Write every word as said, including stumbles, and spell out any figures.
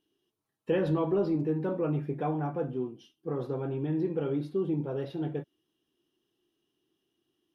Tres nobles intenten planificar un àpat junts, però esdeveniments imprevistos impedeixen aquest.